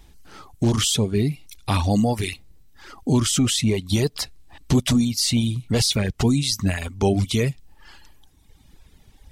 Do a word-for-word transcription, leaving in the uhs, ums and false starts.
Ursovi a Homovi. Ursus je děd putující ve své pojízdné boudě